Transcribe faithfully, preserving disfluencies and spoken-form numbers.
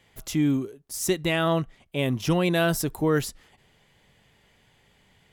to sit down and join us, of course.